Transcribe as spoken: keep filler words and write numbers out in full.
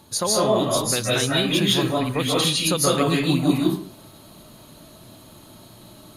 Sołomon bez najmniejszych wątpliwości co do wyniku